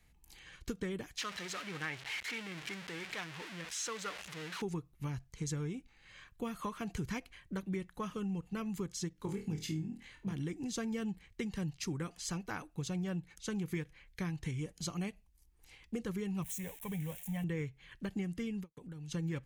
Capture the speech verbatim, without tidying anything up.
Thực tế đã cho thấy rõ điều này khi nền kinh tế càng hội nhập sâu rộng với khu vực và thế giới. Qua khó khăn thử thách, đặc biệt qua hơn một năm vượt dịch covid mười chín, bản lĩnh doanh nhân, tinh thần chủ động sáng tạo của doanh nhân, doanh nghiệp Việt càng thể hiện rõ nét. Biên tập viên Ngọc Diệu có bình luận nhan đề đặt niềm tin vào cộng đồng doanh nghiệp.